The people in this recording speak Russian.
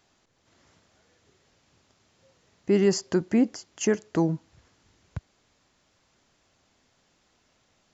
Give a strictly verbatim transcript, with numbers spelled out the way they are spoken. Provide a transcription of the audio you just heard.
переступить черту